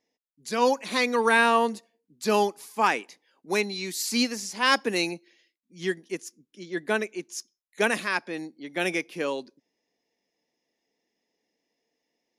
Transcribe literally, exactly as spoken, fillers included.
Don't hang around. Don't fight. When you see this is happening, you're it's you're gonna it's gonna happen. You're gonna get killed.